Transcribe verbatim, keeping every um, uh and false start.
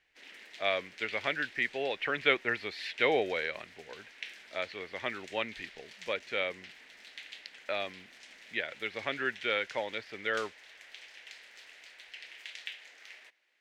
Um, there's one hundred people. It turns out there's a stowaway on board, uh, so there's one hundred one people. But um, um, yeah, there's one hundred uh, colonists, and they're